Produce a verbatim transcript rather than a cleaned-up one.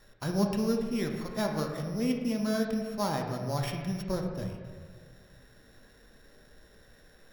I want to live here forever and wave the American flag on Washington's birthday.